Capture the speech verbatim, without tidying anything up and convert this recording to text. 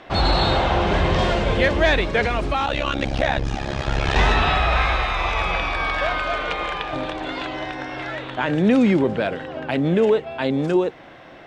Get ready. They're going to follow you on the catch. I knew you were better. I knew it. I knew it.